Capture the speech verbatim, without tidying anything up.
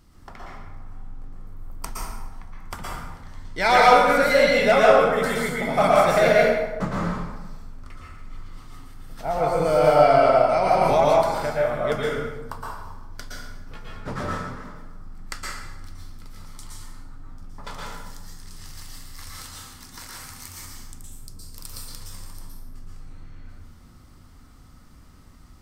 Yeah, I was gonna say that was a pretty sweet box, eh? That was uh, that was a box that kept on giving.